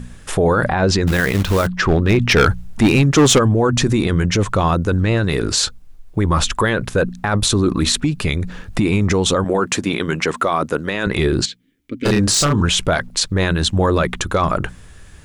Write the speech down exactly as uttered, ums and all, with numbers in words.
For, as in their intellectual nature, the angels are more to the image of God than man is, we must grant that, absolutely speaking, the angels are more to the image of God than man is, but that in some respects man is more like to God.